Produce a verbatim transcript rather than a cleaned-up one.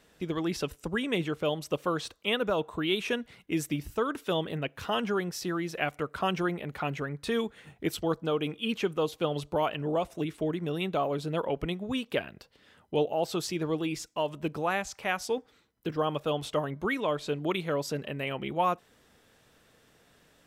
The release of three major films. The first, Annabelle Creation, is the third film in the Conjuring series after Conjuring and Conjuring two. It's worth noting each of those films brought in roughly forty million dollars in their opening weekend. We'll also see the release of The Glass Castle, the drama film starring Brie Larson, Woody Harrelson, and Naomi Watts.